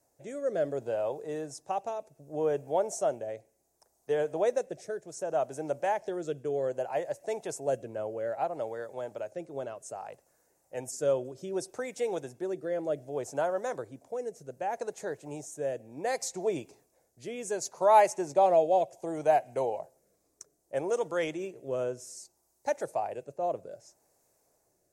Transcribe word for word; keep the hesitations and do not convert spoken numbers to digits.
I do remember, though, is Pop-Pop would, one Sunday, there, the way that the church was set up is in the back there was a door that I, I think just led to nowhere. I don't know where it went, but I think it went outside. And so he was preaching with his Billy Graham-like voice, and I remember he pointed to the back of the church and he said, next week, Jesus Christ is going to walk through that door. And little Brady was petrified at the thought of this.